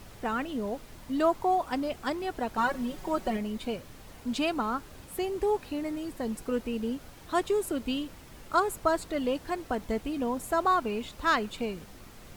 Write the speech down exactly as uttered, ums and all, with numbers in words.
પ્રાણીઓ, લોકો અને અન્ય પ્રકારની કોતરણી છે, જેમાં સિંધુ ખીણની સંસ્કૃતિની હજુ સુધી અસ્પષ્ટ લેખન પદ્ધતિનો સમાવેશ થાય છે.